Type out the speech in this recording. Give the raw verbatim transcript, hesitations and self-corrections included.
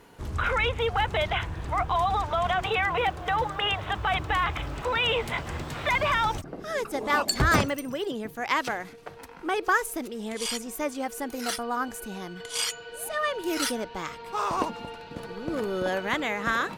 Crazy weapon! We're all alone out here and we have no means to fight back. Please, send help! Oh, it's about time. I've been waiting here forever. My boss sent me here because he says you have something that belongs to him. So I'm here to get it back. Oh. Ooh, a runner, huh?